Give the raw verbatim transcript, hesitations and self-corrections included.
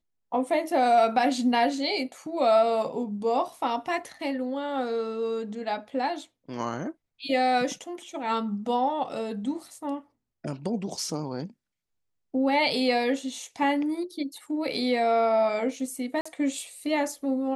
En fait, euh, bah, je nageais et tout euh, au bord, enfin pas très loin euh, de la plage. Ouais. Et euh, je tombe sur un banc euh, d'oursins. Un banc d'oursin, ouais. Ouais, et euh, je, je panique et tout, et euh, je sais pas ce que je fais à ce moment.